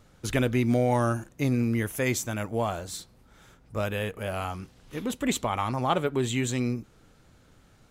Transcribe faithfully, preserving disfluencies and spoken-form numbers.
was going to be more in your face than it was, but it um, it was pretty spot on. A lot of it was using